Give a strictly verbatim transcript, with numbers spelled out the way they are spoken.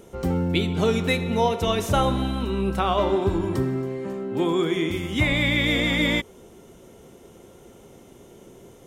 別去的我在心頭回憶。